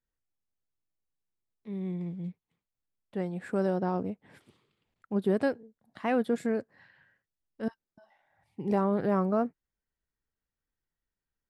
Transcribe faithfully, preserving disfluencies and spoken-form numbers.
嗯，对，你说的有道理。我觉得还有就是，呃，两两个。